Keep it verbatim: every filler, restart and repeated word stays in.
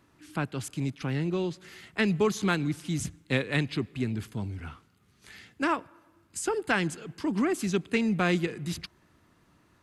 fat or skinny triangles, and Boltzmann with his uh, entropy and the formula. Now, sometimes progress is obtained by uh, this